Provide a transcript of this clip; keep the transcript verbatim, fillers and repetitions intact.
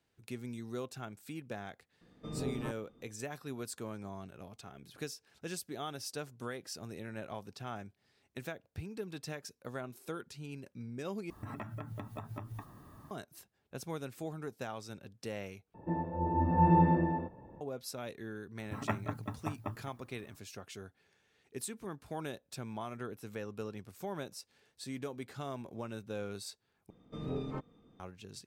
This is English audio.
giving you real-time feedback so you know exactly what's going on at all times. Because let's just be honest, stuff breaks on the internet all the time. In fact, Pingdom detects around thirteen million a month. That's more than four hundred thousand a day. A website or managing a complete complicated infrastructure, it's super important to monitor its availability and performance so you don't become one of those outages.